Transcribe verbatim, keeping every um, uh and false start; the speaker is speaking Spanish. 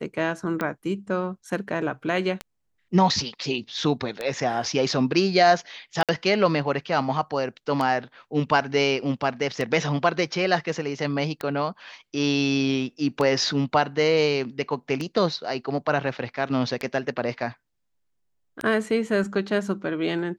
te quedas un ratito cerca de la playa. No, sí, sí, súper. O sea, si hay sombrillas, ¿sabes qué? Lo mejor es que vamos a poder tomar un par de, un par de cervezas, un par de chelas que se le dice en México, ¿no? Y, y pues un par de, de coctelitos ahí como para refrescarnos, no sé qué tal te parezca. Ah, sí, se escucha súper bien.